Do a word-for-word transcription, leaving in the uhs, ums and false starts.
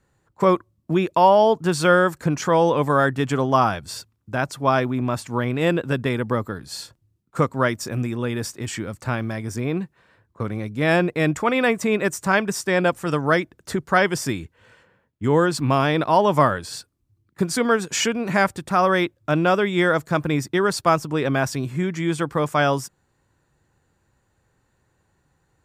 Quote, "We all deserve control over our digital lives. That's why we must rein in the data brokers," Cook writes in the latest issue of Time magazine. Quoting again, "In twenty nineteen, it's time to stand up for the right to privacy. Yours, mine, all of ours. Consumers shouldn't have to tolerate another year of companies irresponsibly amassing huge user profiles